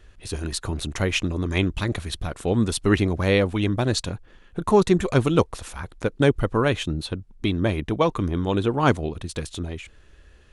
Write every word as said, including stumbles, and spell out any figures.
His earnest concentration on the main plank of his platform, the spiriting away of William Bannister, had caused him to overlook the fact that no preparations had been made to welcome him on his arrival at his destination.